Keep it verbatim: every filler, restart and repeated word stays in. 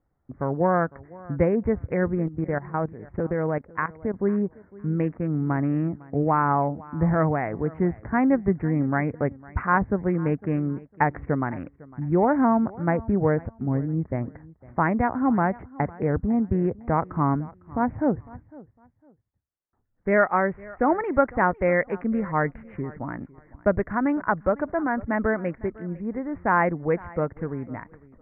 for work, they just Airbnb their houses. So they're like actively making money while they're away, which is kind of the dream, right? Like passively making extra money. Your home might be worth more than you think. Find out how much at airbnb.com slash host. There are so many books out there, it can be hard to choose one. But becoming a Book of the Month member makes it easy to decide which book to read next.